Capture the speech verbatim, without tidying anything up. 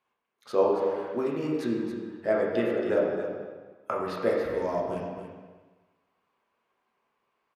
So we need to have a different level of respect for our women.